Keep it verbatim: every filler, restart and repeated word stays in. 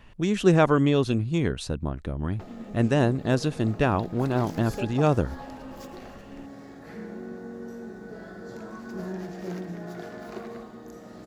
"We usually have our meals in here," said Montgomery, and then, as if in doubt, went out after the other.